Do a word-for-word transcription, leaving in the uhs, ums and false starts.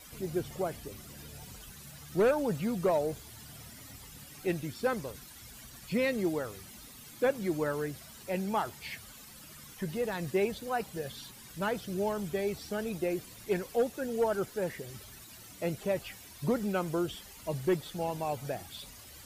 this question. Where would you go in December, January, February, and March to get on days like this, nice warm days, sunny days, in open water fishing and catch good numbers of big smallmouth bass?